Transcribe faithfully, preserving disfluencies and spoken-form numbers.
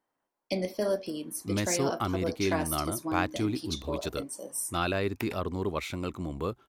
Meso അമേരിക്കയിൽ നിന്നാണ് Patolli ഉത്ഭവിച്ചത്. നാലായിരത്തി അറുന്നൂറ് വർഷങ്ങൾക്ക് മുമ്പ്